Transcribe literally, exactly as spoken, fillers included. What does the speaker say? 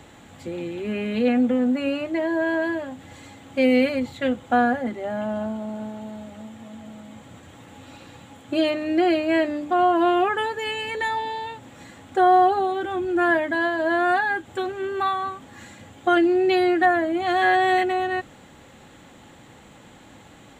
ചെയ്യേണ്ടു നിന യേശുപരാ. എന്നെ അൻപോടു ദിനം തോറും നടത്തുന്ന പൊന്നിടയന